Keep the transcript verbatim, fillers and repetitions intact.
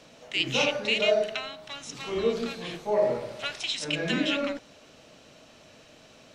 Т четыре позвонок практически так же, как